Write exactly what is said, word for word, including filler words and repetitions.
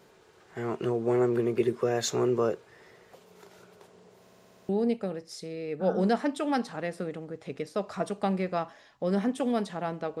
I don't know when I'm gonna get a glass one, but 좋으니까 그렇지. 뭐 어느 한쪽만 잘해서 이런 게 되겠어? 가족 관계가 어느 한쪽만 잘한다고